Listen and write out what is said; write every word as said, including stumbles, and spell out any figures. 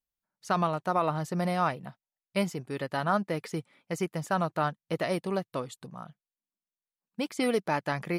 Samalla tavallahan se menee aina. Ensin pyydetään anteeksi ja sitten sanotaan, että ei tule toistumaan. Miksi ylipäätään